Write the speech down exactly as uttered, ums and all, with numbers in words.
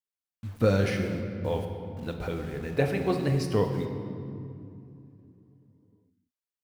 version of Napoleon. It definitely wasn't a historically